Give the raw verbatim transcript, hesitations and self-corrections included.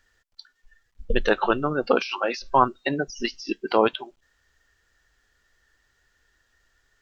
Mit der Gründung der Deutschen Reichsbahn änderte sich diese Bedeutung.